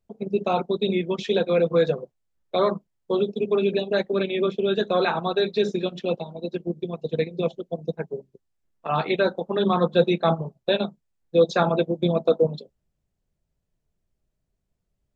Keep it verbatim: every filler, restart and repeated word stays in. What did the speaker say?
কিন্তু তার প্রতি নির্ভরশীল একেবারে হয়ে যাব। কারণ প্রযুক্তির উপরে যদি আমরা একেবারে নির্ভরশীল হয়ে যাই, তাহলে আমাদের যে সৃজনশীলতা, আমাদের যে বুদ্ধিমত্তা, সেটা কিন্তু আসলে কমতে থাকবে বন্ধু। আহ এটা কখনোই মানব জাতি কাম্য না, তাই না? যে হচ্ছে আমাদের বুদ্ধিমত্তা কমে যায়।